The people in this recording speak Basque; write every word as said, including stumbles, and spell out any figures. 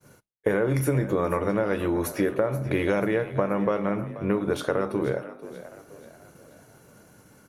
Erabiltzen ditudan ordenagailu guztietan gehigarriak banan-banan neuk deskargatu behar.